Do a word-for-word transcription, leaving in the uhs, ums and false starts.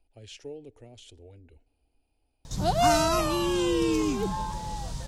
I strolled across to the window.